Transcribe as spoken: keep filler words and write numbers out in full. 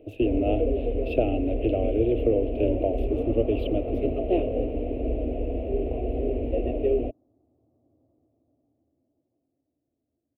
Sine kjernepilarer i forhold til basisen for virksomheten sin. Ja.